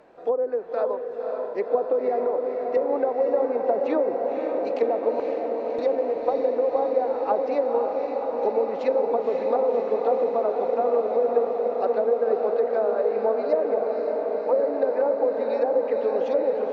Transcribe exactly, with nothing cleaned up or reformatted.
por el Estado ecuatoriano tenga una buena orientación y que la comunidad en España no vaya a ciegos como lo hicieron cuando firmaron los contratos para comprar los muebles a través de la hipoteca inmobiliaria. Hoy hay una gran posibilidad de que solucione sus